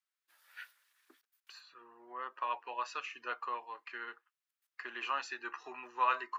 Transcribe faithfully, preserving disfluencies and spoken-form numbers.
Ouais, par rapport à ça, je suis d'accord que, que les gens essaient de promouvoir l'éco